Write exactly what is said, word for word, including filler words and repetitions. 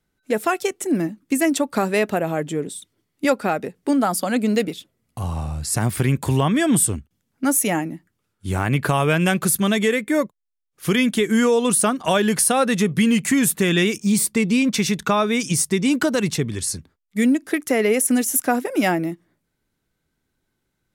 Ya fark ettin mi? Biz en çok kahveye para harcıyoruz. Yok abi, bundan sonra günde bir. Aa, sen Frink kullanmıyor musun? Nasıl yani? Yani kahvenden kısmına gerek yok. Frink'e üye olursan aylık sadece bin iki yüz T L'ye istediğin çeşit kahveyi istediğin kadar içebilirsin. Günlük kırk T L'ye sınırsız kahve mi yani?